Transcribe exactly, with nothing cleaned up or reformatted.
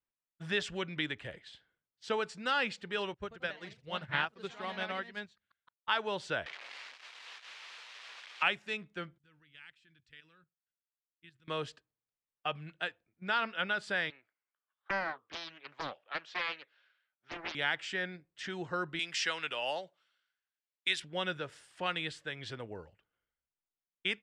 this wouldn't be the case. So it's nice to be able to put to bed at least one half of the straw man arguments. I will say, I think the, the reaction to Taylor is the most, um, uh, not, I'm not saying her being involved. I'm saying the reaction to her being shown at all is one of the funniest things in the world. It